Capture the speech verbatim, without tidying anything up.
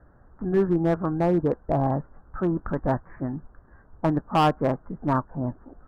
The movie never made it past pre-production, and the project is now canceled.